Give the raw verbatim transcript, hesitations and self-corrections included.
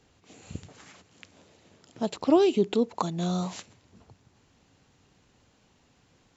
открой ютуб канал